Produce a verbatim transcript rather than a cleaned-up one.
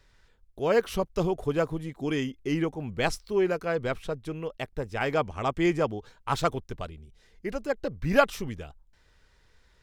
কয়েক সপ্তাহ খোঁজাখুঁজি করেই এইরকম ব্যস্ত এলাকায় ব্যবসার জন্য একটা জায়গা ভাড়া পেয়ে যাব আশা করতে পারিনি। এটা তো একটা বিরাট সুবিধা!